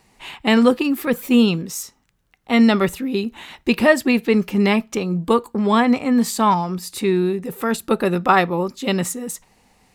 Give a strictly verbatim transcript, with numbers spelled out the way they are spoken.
and looking for themes. And number three, because we've been connecting book one in the Psalms to the first book of the Bible, Genesis,